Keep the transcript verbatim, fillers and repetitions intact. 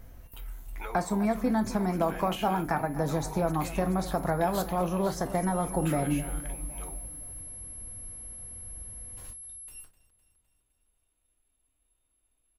Assumir el finançament del cost de l'encàrrec de gestió en els termes que preveu la clàusula setena del conveni.